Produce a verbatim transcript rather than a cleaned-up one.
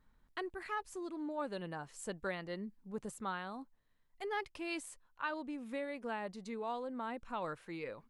And perhaps a little more than enough, said Brandon, with a smile. In that case, I will be very glad to do all in my power for you.